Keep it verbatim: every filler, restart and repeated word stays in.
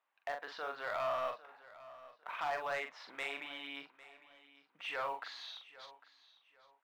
episodes are up, highlights, maybe, jokes,